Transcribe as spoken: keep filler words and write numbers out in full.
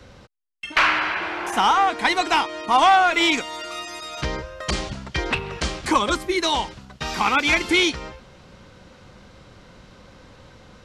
さあ開幕だ、パワーリーグ。このスピード、このリアリティ。